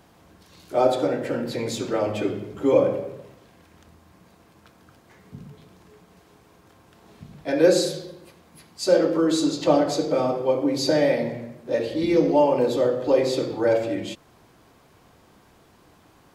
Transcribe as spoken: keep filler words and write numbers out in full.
God's going to turn things around to good. And this set of verses talks about what we sang, that He alone is our place of refuge.